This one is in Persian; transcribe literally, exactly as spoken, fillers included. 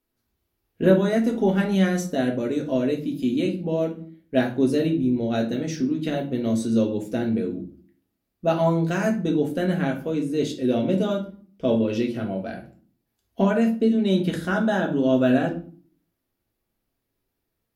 روایت کهنی است درباره عارفی که یک بار رهگذری بی مقدمه شروع کرد به ناسزا گفتن به او و آنقدر به گفتن حرفهای زشت ادامه داد تا واژه کم آورد. عارف بدون اینکه خم به ابرو آورد